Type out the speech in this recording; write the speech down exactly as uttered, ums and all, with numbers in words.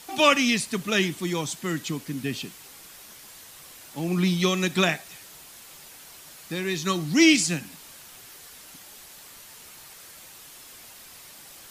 Nobody is to blame for your spiritual condition. Only your neglect. There is no reason